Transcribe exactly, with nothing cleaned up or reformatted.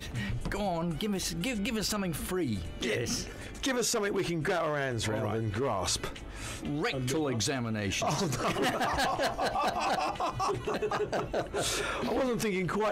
Go on, give us give give us something free. Yes. Give us something we can get our hands around right. and grasp. Rectal examination. Oh, no. I wasn't thinking quite